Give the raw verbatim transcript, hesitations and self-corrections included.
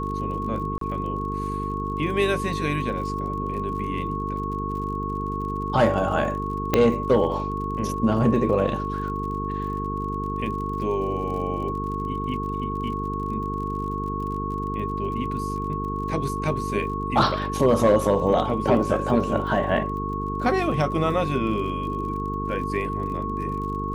そのなあの有名な選手がいるじゃないですか、あの エヌビーエー に行った。はいはいはい。えー、っと、うん、ちょっと名前出てこないな。えっと、いいいいえっと、イブス、タブス、タブセ。あ、そうだそうだそうだ、タブセ、タブセ、タブセ、はいはい。彼はひゃくななじゅう代前半なんで、